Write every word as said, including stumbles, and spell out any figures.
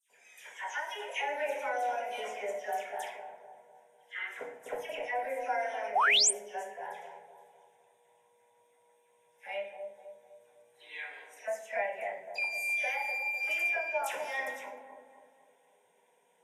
I think every Parlay is just that. I think every Parlay is just that. Right? Yeah. Let's try again. Set, please come up again.